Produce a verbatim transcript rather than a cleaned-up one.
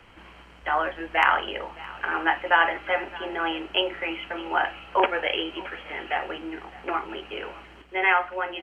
dollars in value. Um, that's about a seventeen million dollars increase from what over the eighty percent that we normally do. Then I also want you